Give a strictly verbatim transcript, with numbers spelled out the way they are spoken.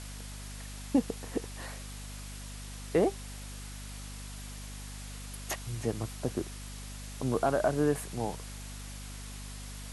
え全然全くもうあれあれですもう